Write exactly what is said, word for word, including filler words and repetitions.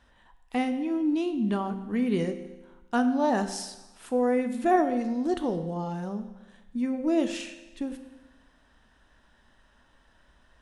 and you need not read it unless, for a very little while, you wish to